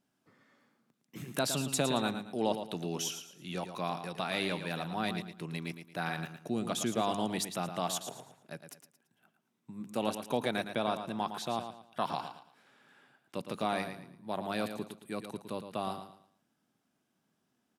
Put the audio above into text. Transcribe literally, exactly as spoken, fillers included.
Tässä on nyt sellainen ulottuvuus, joka, jota ei ole vielä mainittu, nimittäin kuinka syvä on omistajan tasku. Tuollaiset kokeneet pelaajat, ne maksaa rahaa. Totta kai varmaan jotkut, jotkut tota,